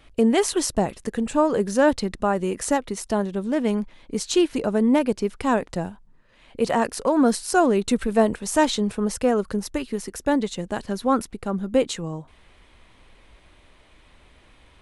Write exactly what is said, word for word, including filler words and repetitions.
In this respect, the control exerted by the accepted standard of living is chiefly of a negative character. It acts almost solely to prevent recession from a scale of conspicuous expenditure that has once become habitual.